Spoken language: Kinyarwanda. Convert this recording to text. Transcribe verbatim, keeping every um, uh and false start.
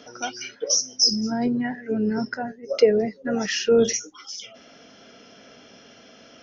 ku mwanya runaka bitewe n'amashuri